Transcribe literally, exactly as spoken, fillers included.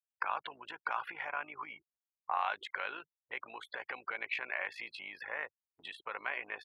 کا تو مجھے کافی حیرانی ہوئی۔ آج کل ایک مستحکم کنیکشن ایسی چیز ہے جس پر میں انحصار